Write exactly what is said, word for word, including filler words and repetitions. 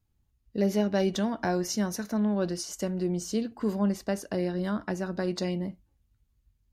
L'Azerbaïdjan a aussi un certain nombre de systèmes de missiles couvrant l'espace aérien azerbaïdjanais.